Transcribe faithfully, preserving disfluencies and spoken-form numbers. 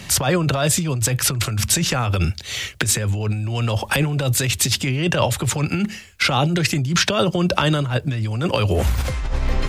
zweiunddreißig und sechsundfünfzig Jahren. Bisher wurden nur noch hundertsechzig Geräte aufgefunden. Schaden durch den Diebstahl rund eineinhalb Millionen Euro.